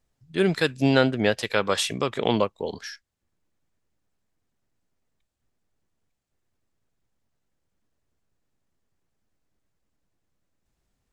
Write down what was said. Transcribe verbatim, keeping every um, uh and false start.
Diyorum ki hadi dinlendim ya, tekrar başlayayım. Bakıyorum on dakika olmuş.